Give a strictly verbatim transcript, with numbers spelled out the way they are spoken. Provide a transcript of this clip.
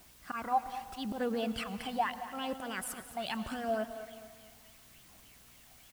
ทารกที่บริเวณถังขยะใกล้ตลาดสดในอำเภอ